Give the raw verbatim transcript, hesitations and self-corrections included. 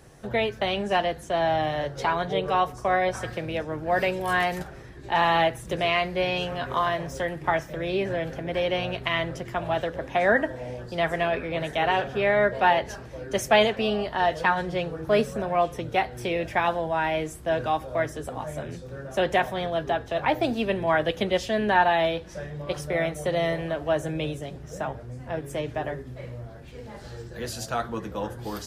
Great things that it's a challenging golf course. It can be a rewarding one. Uh, it's demanding on certain par threes, they're intimidating, and to come weather prepared. You never know what you're going to get out here, but despite it being a challenging place in the world to get to travel-wise, the golf course is awesome. So it definitely lived up to it. I think even more. The condition that I experienced it in was amazing, so I would say better. I guess just talk about the golf course.